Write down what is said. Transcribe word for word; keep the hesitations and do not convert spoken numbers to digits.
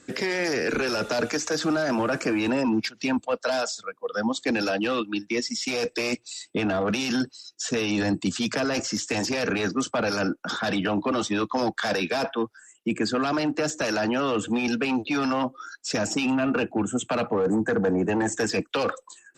Hay que relatar que esta es una demora que viene de mucho tiempo atrás. Recordemos que en el año dos mil diecisiete, en abril, se identifica la existencia de riesgos para el jarillón conocido como caregato y que solamente hasta el año dos mil veintiuno se asignan recursos para poder intervenir en este sector.